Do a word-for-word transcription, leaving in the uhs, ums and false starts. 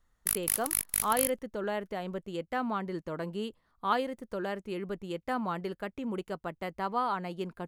தேக்கம் ஆயிரத்து தொள்ளாயிரத்து ஐம்பத்தி எட்டாம் ஆண்டில் தொடங்கி ஆயிரத்து தொள்ளாயிரத்து எழுபத்தி எட்டாம் ஆண்டில் கட்டி முடிக்கப்பட்ட தவா அணையின்